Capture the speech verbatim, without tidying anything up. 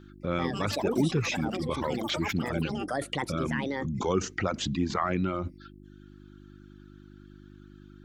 äh, was der Unterschied überhaupt zwischen einem Golfplatzdesigner, ähm, Golfplatzdesigner